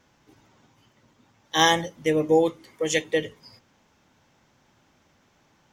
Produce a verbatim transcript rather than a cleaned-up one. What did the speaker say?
And they were both projected.